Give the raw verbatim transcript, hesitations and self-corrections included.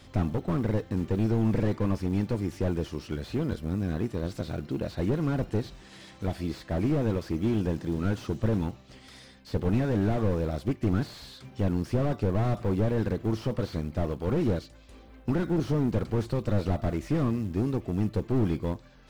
tampoco han, re- han tenido un reconocimiento oficial de sus lesiones. Me dan de narices a estas alturas. Ayer martes, la Fiscalía de lo Civil del Tribunal Supremo se ponía del lado de las víctimas y anunciaba que va a apoyar el recurso presentado por ellas. Un recurso interpuesto tras la aparición de un documento público